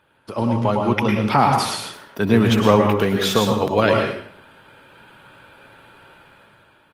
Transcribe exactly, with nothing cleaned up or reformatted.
only by woodland paths, the nearest road being some away.